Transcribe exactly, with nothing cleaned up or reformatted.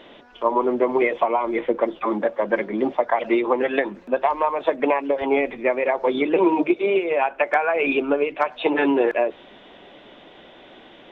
ጾሙንም ደግሞ የሰላም የፍቅር ጾም እንድታደርግልን ፈቃድ ይሆንልን። በጣም አመሰግናለሁ። እኔ እግዚአብሔር ያቆይልኝ። እንግዲህ አጠቃላይ የእመቤታችንን